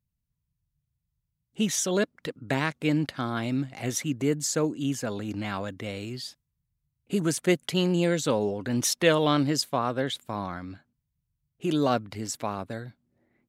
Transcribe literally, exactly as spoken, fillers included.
He slipped back in time as he did so easily nowadays. He was fifteen years old and still on his father's farm. He loved his father.